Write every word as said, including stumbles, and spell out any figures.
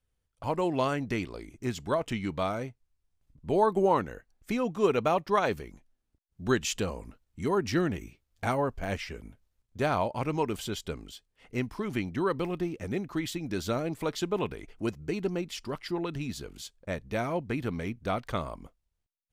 AutoLine Daily is brought to you by Borg Warner, feel good about driving. Bridgestone, your journey, our passion. Dow Automotive Systems, improving durability and increasing design flexibility with Betamate structural adhesives at dow betamate dot com.